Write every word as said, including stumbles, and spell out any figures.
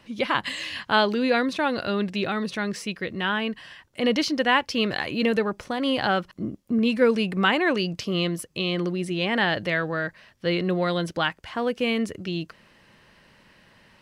Yeah. Uh, Louis Armstrong owned the Armstrong Secret Nine. In addition to that team, you know, there were plenty of Negro League minor league teams in Louisiana. There were the New Orleans Black Pelicans, the